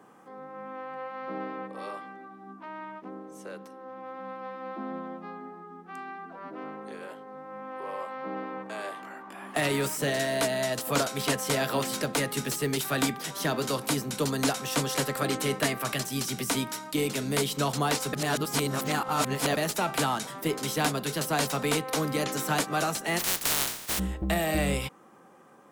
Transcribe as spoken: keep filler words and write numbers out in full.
Set. Ey, yo, Set, fordert mich jetzt hier heraus. Ich glaub, der Typ ist in mich verliebt. Ich habe doch diesen dummen Lappen schon mit schlechter Qualität einfach ganz easy besiegt. Gegen mich nochmal zu mehr Dosien, hab mehr Abend, der bester Plan. Wählt mich einmal durch das Alphabet und jetzt ist halt mal das End. Ey.